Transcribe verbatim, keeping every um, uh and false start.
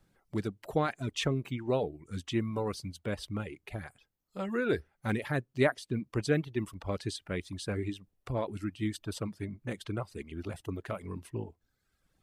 with a quite a chunky role as Jim Morrison's best mate, Cat. Oh, really? And it had the accident prevented him from participating, so his part was reduced to something next to nothing. He was left on the cutting room floor.